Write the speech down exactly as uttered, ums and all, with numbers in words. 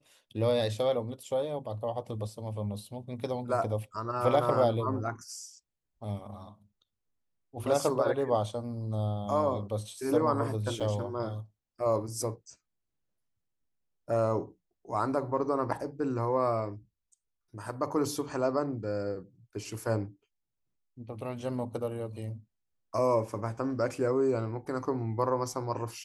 اللي هو يعني شوية الأومليت شوية وبعد كده أحط البسطرمة في النص، ممكن كده ممكن لا، كده، وفي انا الآخر انا انا بعمل بقلبه. العكس. آه آه. وفي بس الآخر وبعد بقلبه كده عشان آه اه تقلبه البسطرمة على الناحيه برضه التانيه عشان تتشوح ما. آه. اه بالظبط. آه وعندك برضه انا بحب اللي هو، بحب اكل الصبح لبن ب... بالشوفان. أنت بتروح الجيم وكده رياضي؟ اه فبهتم باكلي قوي، يعني ممكن اكل من بره مثلا مره في